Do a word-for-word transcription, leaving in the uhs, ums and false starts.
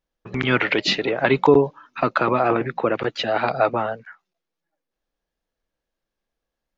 bw'imyororokere ariko hakaba ababikora bacyaha abana